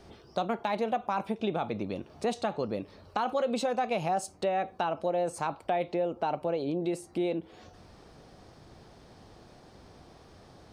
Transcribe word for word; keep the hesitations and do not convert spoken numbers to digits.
তো আপনার টাইটেলটা পারফেক্টলিভাবে দিবেন, চেষ্টা করবেন। তারপরে বিষয় থাকে হ্যাশট্যাগ, তারপরে সাবটাইটেল, তারপরে ইন্ড স্ক্রিন,